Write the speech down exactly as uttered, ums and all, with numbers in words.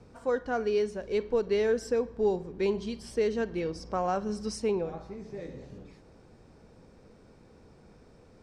fortaleza e poder ao seu povo. Bendito seja Deus. Palavras do Senhor. Assim seja.